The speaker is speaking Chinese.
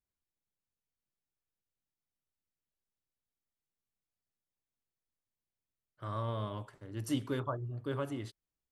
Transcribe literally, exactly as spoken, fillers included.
哦，OK，就自己规划规划自己的。